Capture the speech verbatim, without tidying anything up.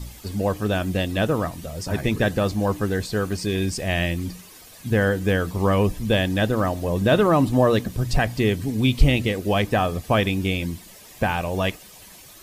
does more for them than NetherRealm does. I, I think agree. that does more for their services and their their growth than NetherRealm will. NetherRealm's more like a protective, we can't get wiped out of the fighting game battle. Like,